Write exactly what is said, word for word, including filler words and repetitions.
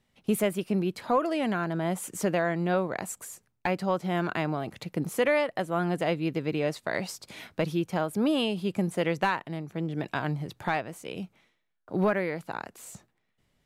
He says he can be totally anonymous, so there are no risks. I told him I am willing to consider it as long as I view the videos first, but he tells me he considers that an infringement on his privacy. What are your thoughts?